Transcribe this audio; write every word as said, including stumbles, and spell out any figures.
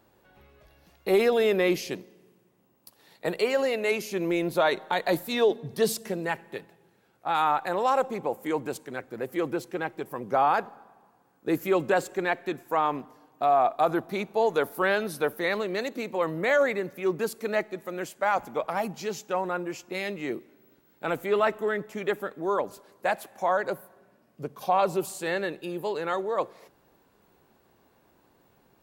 Alienation. And alienation means I, I, I feel disconnected. Uh, and a lot of people feel disconnected. They feel disconnected from God. They feel disconnected from uh, other people, their friends, their family. Many people are married and feel disconnected from their spouse. They go, I just don't understand you. And I feel like we're in two different worlds. That's part of the cause of sin and evil in our world.